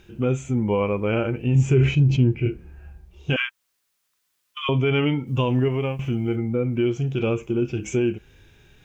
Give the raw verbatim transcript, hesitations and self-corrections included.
Bitmezsin bu arada yani Inception çünkü. Yani o dönemin damga vuran filmlerinden diyorsun ki rastgele çekseydim.